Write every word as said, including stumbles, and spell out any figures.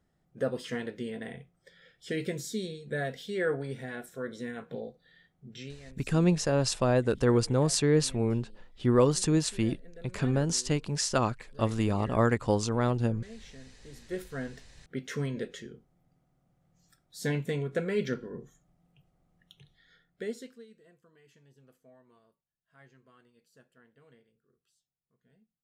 double-stranded D N A. So you can see that here we have, for example, G N C. Becoming satisfied that there was no serious wound, he rose to his feet and commenced taking stock of the odd articles around him. Is different between the two. Same thing with the major groove. Basically, the information is in the form of hydrogen bonding acceptor and donating groups. Okay?